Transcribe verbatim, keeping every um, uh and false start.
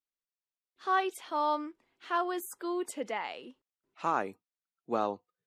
Hi, Tom. How was school today? Hi. Well,